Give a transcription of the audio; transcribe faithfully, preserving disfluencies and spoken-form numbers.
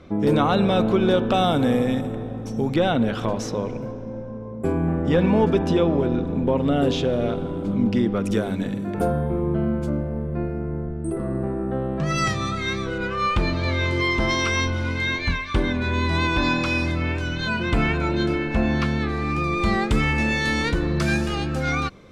انعلم كل قاني وقاني خاصر ينمو بتيول برناشا مقيبة قاني